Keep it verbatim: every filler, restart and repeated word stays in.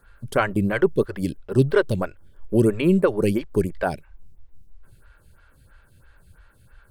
நூற்றாண்டின் நடுப்பகுதியில் ருத்ரதமன் ஒரு நீண்ட உரையைப் பொறித்தார்.